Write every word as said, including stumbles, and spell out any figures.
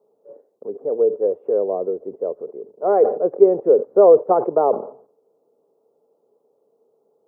We can't wait to share a lot of those details with you. All right, let's get into it. So let's talk about